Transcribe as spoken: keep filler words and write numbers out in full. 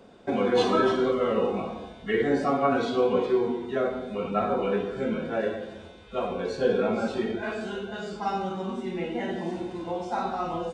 我的骑的是二楼嘛，每天上班的时候我就要我拿到我的equipment再让我的车让他去。二十二十磅的东西，每天从楼上到楼。